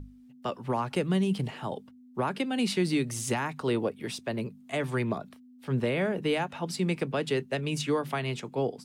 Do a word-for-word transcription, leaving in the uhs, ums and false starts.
But Rocket Money can help. Rocket Money shows you exactly what you're spending every month. From there, the app helps you make a budget that meets your financial goals.